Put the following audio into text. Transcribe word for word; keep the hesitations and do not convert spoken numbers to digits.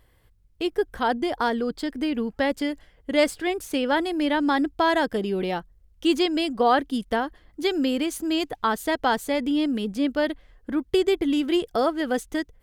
इक खाद्य आलोचक दे रूपै च, रैस्टोरैंट सेवा ने मेरा मन भारा करी ओड़ेआ की जे में गौर कीता जे मेरे समेत आस्सै पास्सै दियें मेजें पर रुट्टी दी डलीवरी अव्यवस्थत